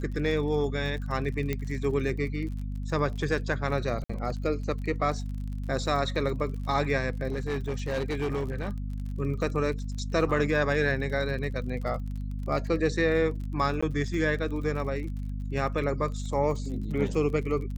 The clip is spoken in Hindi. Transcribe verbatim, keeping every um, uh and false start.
कितने वो हो गए हैं खाने पीने की चीज़ों को लेके कि सब अच्छे से अच्छा खाना चाह रहे हैं। आजकल सबके पास पैसा आजकल लगभग आ गया है। पहले से जो शहर के जो लोग हैं ना, उनका थोड़ा एक स्तर बढ़ गया है भाई रहने का, रहने करने का। तो आजकल जैसे मान लो देसी गाय का दूध है ना भाई, यहाँ पे लगभग सौ जी जी डेढ़ भाई। सौ रुपये किलो